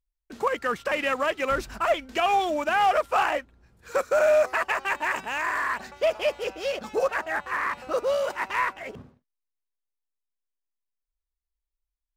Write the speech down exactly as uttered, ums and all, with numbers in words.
Quaker State Irregulars ain't going without a fight!